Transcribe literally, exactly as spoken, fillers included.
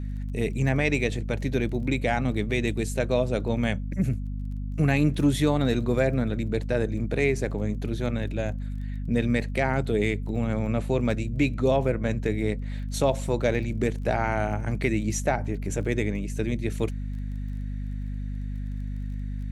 Eh, in America c'è il Partito Repubblicano che vede questa cosa come una intrusione del governo nella libertà dell'impresa, come un'intrusione nel, nel mercato e come una forma di big government che soffoca le libertà anche degli stati, perché sapete che negli Stati Uniti è forse